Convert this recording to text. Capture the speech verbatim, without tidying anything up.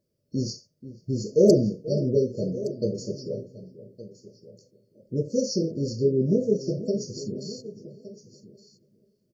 is his own unwelcome homosexuality. Repression is the removal from consciousness